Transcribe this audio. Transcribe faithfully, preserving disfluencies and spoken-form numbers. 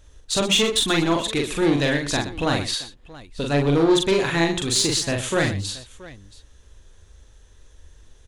Some ships may not get through their exact place, but they will always be at hand to assist their friends.